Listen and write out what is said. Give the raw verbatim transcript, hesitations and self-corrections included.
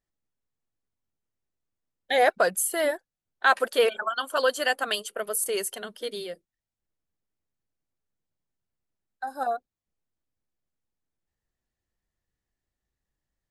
É, pode ser. Ah, porque ela não falou diretamente pra vocês que não queria. Aham.